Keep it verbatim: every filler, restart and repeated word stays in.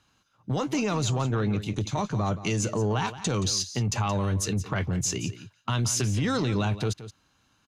One thing I was wondering if you could talk about is lactose intolerance in pregnancy. I'm severely lactose